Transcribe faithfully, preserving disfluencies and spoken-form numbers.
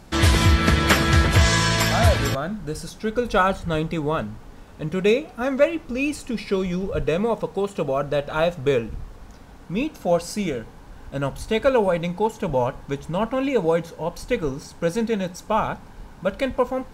Hi everyone, this is Trickle Charge ninety-one, and today I am very pleased to show you a demo of a coaster bot that I have built. Meet Forcier, an obstacle avoiding coaster bot which not only avoids obstacles present in its path but can perform